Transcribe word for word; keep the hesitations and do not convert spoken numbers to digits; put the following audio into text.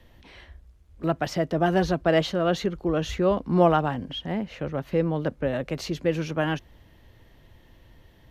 La pesseta va desaparèixer de la circulació molt abans, eh? Això es va fer molt de... Aquests sis mesos van...